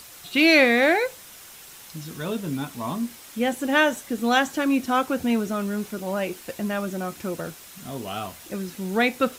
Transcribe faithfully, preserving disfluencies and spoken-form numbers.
Sheer? Has it really been that long? Yes, it has, because the last time you talked with me was on Room for the Life, and that was in October. Oh, wow. It was right before